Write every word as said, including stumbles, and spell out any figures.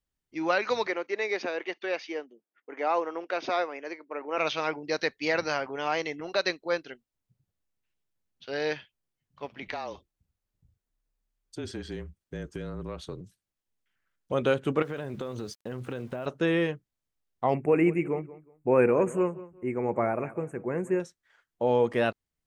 Igual como que no tienen que saber qué estoy haciendo, porque ah, uno nunca sabe, imagínate que por alguna razón algún día te pierdas alguna vaina y nunca te encuentren. Eso es complicado. Sí, sí, sí, tienes, tienes razón. Bueno, entonces tú prefieres entonces enfrentarte a un político poderoso y como pagar las consecuencias o quedarte